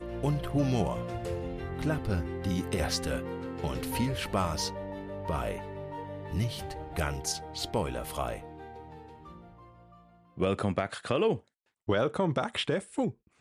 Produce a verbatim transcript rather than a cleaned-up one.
und Humor. Klappe die erste und viel Spaß bei Nicht ganz spoilerfrei. Welcome back, Carlo. Welcome back, Steffu.